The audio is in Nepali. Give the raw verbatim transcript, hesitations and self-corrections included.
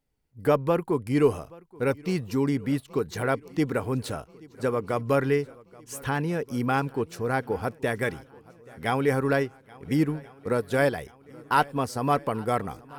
गब्बरको गिरोह र ती जोडीबिचको झडप तीव्र हुन्छ जब गब्बरले स्थानीय इमामको छोराको हत्या गरी गाउँलेहरूलाई वीरु र जयलाई आत्मसमर्पण गर्न